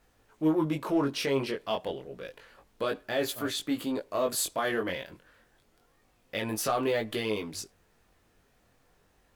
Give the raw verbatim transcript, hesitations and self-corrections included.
It would be cool to change it up a little bit. But as for speaking of Spider-Man and Insomniac Games,